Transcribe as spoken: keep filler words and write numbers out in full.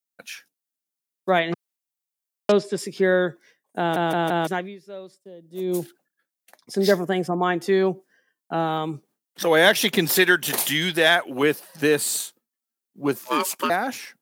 Right. And those to secure. Uh, I've used those to do some different things on mine too. Um, so I actually considered to do that with this, with this cache.